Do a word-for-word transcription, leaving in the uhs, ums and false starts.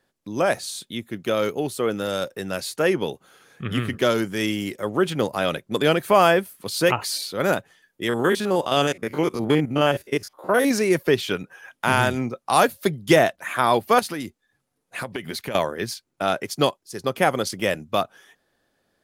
less, you could go also in the in their stable. Mm-hmm. You could go the original Ionic, not the Ionic five or six. Ah. I don't know. The original Ionic, they call it the Wind Knife. It's crazy efficient, mm-hmm. and I forget how. Firstly, how big this car is. Uh, it's not. It's not cavernous again, but